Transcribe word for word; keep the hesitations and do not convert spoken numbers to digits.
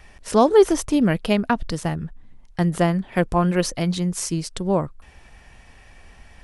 Slowly the steamer came up to them, and then her ponderous engines ceased to work.